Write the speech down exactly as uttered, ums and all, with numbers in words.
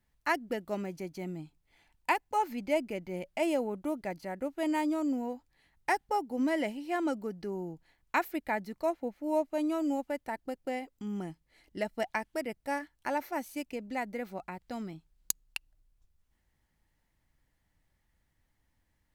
agbe gɔmedzedze me. Ekpɔ viɖe geɖe eye wòɖo gadzraɖoƒe na nyɔnuwo. Ekpɔ gome le xexea me godoo. Afrika dukɔ ƒoƒu woƒe nyɔnuwo ƒe takpekpe me le ƒe akpe ɖeka alafa asieke blaadre vɔ atɔ̃ me.